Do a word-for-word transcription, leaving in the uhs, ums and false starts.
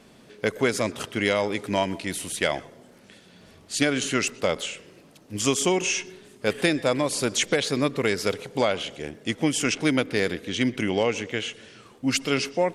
a coesão territorial, económica e social. Senhoras e senhores deputados, nos Açores, atenta à nossa dispersa natureza arquipelágica e condições climatéricas e meteorológicas, os transportes